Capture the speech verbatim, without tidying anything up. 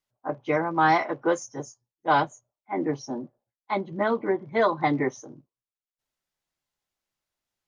of Jeremiah Augustus Gus Henderson and Mildred Hill Henderson.